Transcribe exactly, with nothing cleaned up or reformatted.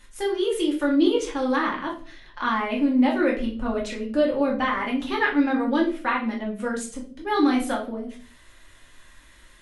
So easy for me to laugh. I, who never repeat poetry, good or bad, and cannot remember one fragment of verse to thrill myself with.